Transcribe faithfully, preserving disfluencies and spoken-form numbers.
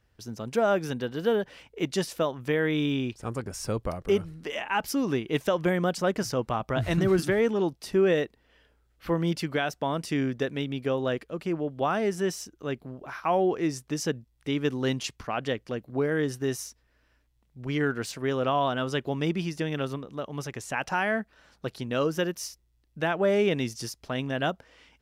person's on drugs and da da da. It just felt very... Sounds like a soap opera. It absolutely. It felt very much like a soap opera. And there was very little to it for me to grasp onto that made me go like, okay, well, why is this, like, how is this a David Lynch project? Like, where is this weird or surreal at all? And I was like, well, maybe he's doing it as almost like a satire. Like, he knows that it's that way and he's just playing that up.